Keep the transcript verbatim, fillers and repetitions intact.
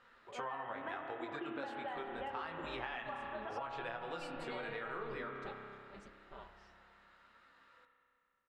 Toronto right now, but we did the best we could in the time we had. I want you to have a listen to it. It aired earlier.